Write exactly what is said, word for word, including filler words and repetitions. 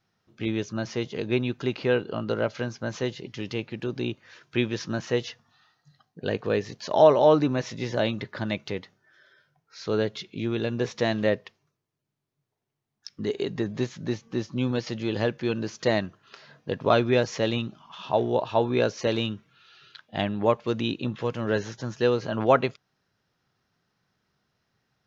previous message. Again, you click here on the reference message, it will take you to the previous message. Likewise, it's all all the messages are interconnected, so that you will understand that the, the, this this this new message will help you understand that why we are selling, how how we are selling, and what were the important resistance levels, and what if